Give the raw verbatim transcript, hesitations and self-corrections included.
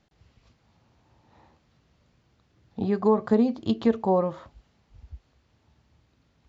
егор крид и киркоров